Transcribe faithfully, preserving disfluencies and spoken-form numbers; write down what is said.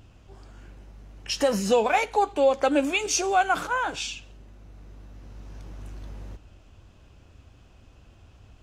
כשאתה זורק אותו, אתה מבין שהוא הנחש.